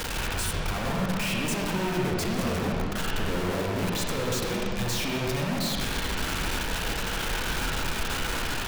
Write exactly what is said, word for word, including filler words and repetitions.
She's included the two of them to go away next Thursday as she intends.